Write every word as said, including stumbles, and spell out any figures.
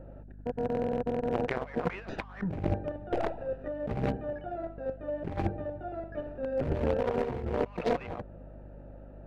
Look out for me this time. Honestly,